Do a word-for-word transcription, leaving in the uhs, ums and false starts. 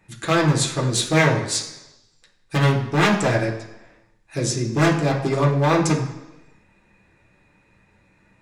of kindness from his foes. And he blinked at it as he blinked at the unwanted